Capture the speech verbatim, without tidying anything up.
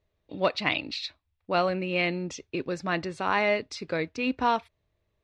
what changed? Well, in the end, it was my desire to go deeper,